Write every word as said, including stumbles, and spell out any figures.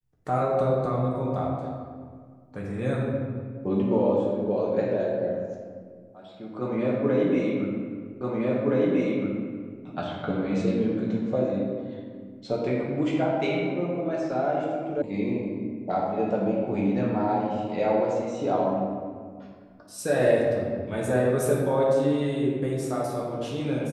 tá, tá, tá no contato. Tá entendendo? Show de bola, show de bola, verdade, cara. Acho que o caminho é por aí mesmo. O caminho é por aí mesmo. Acho que o caminho é esse aí mesmo que eu tenho que fazer. Só tenho que buscar tempo para eu começar a estruturar, porque a vida tá bem corrida, mas é algo essencial, né? Certo. Mas aí você pode pensar a sua rotina.